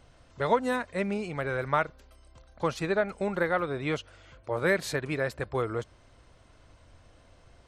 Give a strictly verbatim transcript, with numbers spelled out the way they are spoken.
Begoña, Emi y María del Mar consideran un regalo de Dios poder servir a este pueblo.